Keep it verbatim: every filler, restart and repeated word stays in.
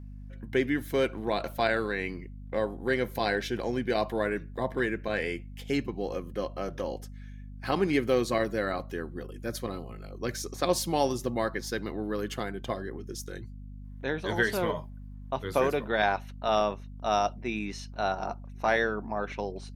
Babyfoot Fire Ring or Ring of Fire should only be operated operated by a capable adult. How many of those are there out there, really? That's what I want to know. Like, how small is the market segment we're really trying to target with this thing? There's They're also very small. a There's photograph of uh, these uh, fire marshals